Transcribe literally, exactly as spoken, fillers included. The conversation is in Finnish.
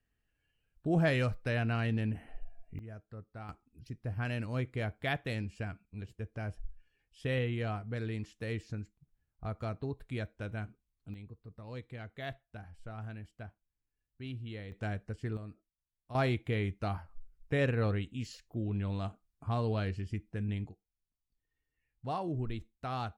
puheenjohtajanainen ja tota, sitten hänen oikea kätensä, ja sitten taas C I A Berlin Stations alkaa tutkia tätä niin kuin tota oikeaa kättä, saa hänestä vihjeitä, että sillä on aikeita terrori-iskuun, jolla haluaisi sitten niin kuin vauhdittaa